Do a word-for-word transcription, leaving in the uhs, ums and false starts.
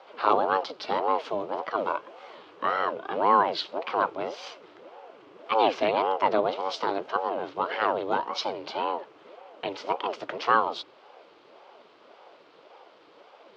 how we want to move forward with combat. Um, and we always come up with a new thing, and there'd always be the standard problem of what, how we work this into, into the, into the controls.